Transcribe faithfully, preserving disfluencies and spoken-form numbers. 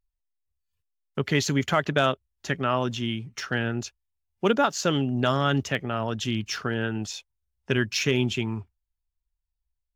Okay, so we've talked about technology trends. What about some non-technology trends that are changing